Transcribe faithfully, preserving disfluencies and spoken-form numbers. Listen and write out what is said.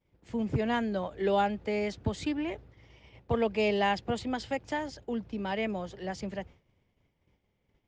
funcionando lo antes posible, por lo que en las próximas fechas ultimaremos las infracciones